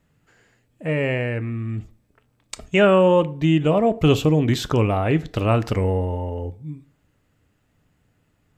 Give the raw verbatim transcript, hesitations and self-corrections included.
Ehm, io di loro ho preso solo un disco live, tra l'altro